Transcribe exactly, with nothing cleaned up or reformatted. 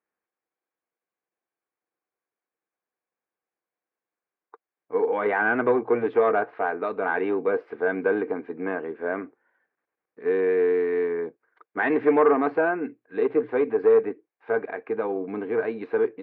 هو يعني انا باقول كل شهر ادفع اللي اقدر عليه وبس، فاهم؟ ده اللي كان في دماغي، فاهم؟ إيه، مع ان في مره مثلا لقيت الفايده زادت فجاه كده ومن غير اي سبب